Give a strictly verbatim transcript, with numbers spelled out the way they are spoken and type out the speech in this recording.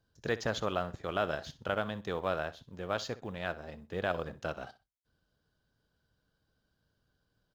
estrechas o lanceoladas, raramente ovadas, de base cuneada, entera o dentada.